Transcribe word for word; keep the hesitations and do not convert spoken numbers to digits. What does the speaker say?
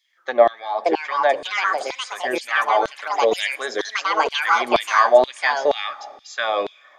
The narwhal to kill that lizard. So here's narwhal with the kill that lizard. I need my narwhal to cancel out. So